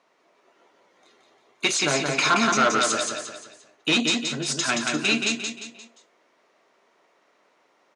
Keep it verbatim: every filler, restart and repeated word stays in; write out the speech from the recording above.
It's like the camel driver said, eat when it's time to eat.